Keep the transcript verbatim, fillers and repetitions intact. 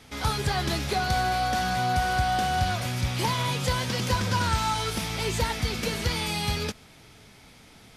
On time ago. Hey Teufel, komm raus, ich hab dich gesehen.